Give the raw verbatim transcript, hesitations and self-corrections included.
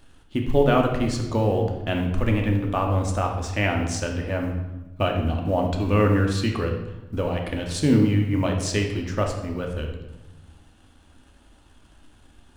He pulled out a piece of gold and, putting it into Baba Mustapha's hand, said to him, "I do not want to learn your secret, though I can assume you, you might safely trust me with it."